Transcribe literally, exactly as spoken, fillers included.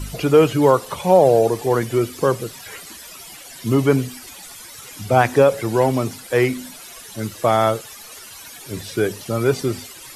to those who are called according to His purpose. Moving back up to Romans eight and five and six. Now this is